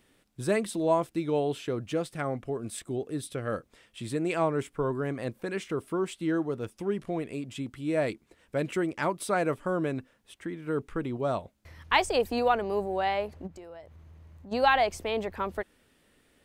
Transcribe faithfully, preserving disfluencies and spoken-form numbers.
Zhang's lofty goals show just how important school is to her. She's in the honors program and finished her first year with a three point eight G P A. Venturing outside of Herman has treated her pretty well. I say if you want to move away, do it. You got to expand your comfort.